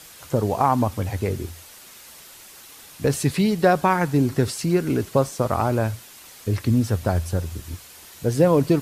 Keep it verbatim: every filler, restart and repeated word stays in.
أكثر وأعمق من الحكاية دي. بس في ده بعد التفسير اللي اتفسر على الكنيسة بتاعت سرد دي. بس زي ما قلت